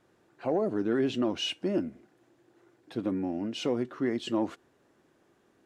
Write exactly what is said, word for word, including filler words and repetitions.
However, there is no spin to the moon, so it creates no